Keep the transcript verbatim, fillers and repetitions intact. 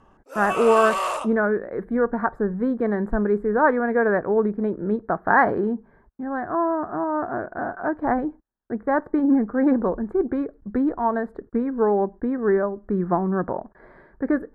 right? Or, you know, if you're perhaps a vegan and somebody says, oh, do you want to go to that all-you-can-eat meat buffet? You're like, oh, oh, uh, okay. Like, that's being agreeable. Instead, be be honest, be raw, be real, be vulnerable. Because